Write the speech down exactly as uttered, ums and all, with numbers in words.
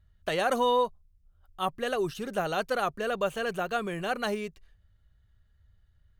तयार हो! आपल्याला उशीर झाला तर आपल्याला बसायला जागा मिळणार नाहीत.